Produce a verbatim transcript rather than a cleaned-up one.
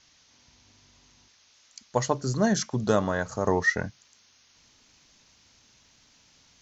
пошла ты знаешь куда моя хорошая